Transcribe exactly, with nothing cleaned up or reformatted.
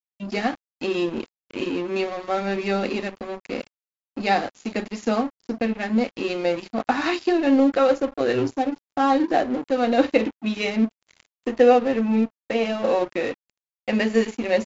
ya, y, y mi mamá me vio y era como que ya cicatrizó súper grande y me dijo, ay, ahora nunca vas a poder usar falda, no te van a ver bien, se te va a ver muy feo, o que en vez de decirme